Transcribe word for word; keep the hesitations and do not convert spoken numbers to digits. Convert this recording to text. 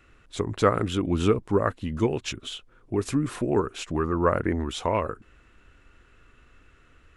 Sometimes it was up rocky gulches, or through forest where the riding was hard.